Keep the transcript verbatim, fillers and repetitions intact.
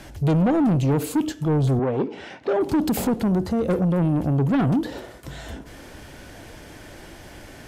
The moment your foot goes away, don't put the foot on the, ta uh, on, on, on the ground.